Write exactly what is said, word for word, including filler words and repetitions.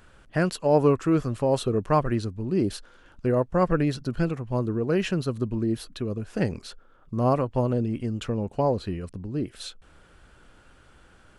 Hence, although truth and falsehood are properties of beliefs, they are properties dependent upon the relations of the beliefs to other things, not upon any internal quality of the beliefs.